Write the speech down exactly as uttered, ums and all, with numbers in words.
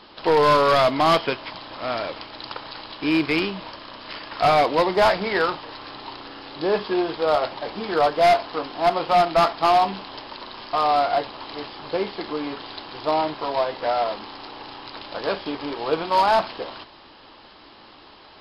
for our uh, Mazda uh, E V. Uh, what we got here, this is uh, a heater I got from Amazon dot com. Uh, I, it's basically it's designed for like, um, I guess if you live in Alaska.